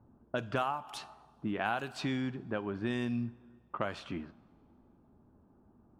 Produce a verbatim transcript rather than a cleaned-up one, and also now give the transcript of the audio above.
Adopt the attitude that was in Christ Jesus.